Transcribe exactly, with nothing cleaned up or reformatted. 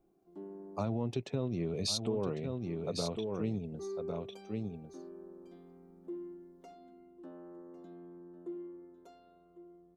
I want to tell you a story you a about story dreams. About dreams.